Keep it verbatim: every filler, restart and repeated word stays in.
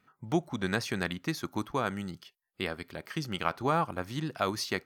Beaucoup de nationalités se côtoient à Munich, et avec la crise migratoire, la ville a aussi